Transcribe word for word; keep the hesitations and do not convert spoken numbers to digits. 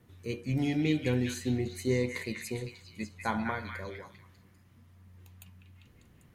est inhumé dans le cimetière chrétien de Tamagawa.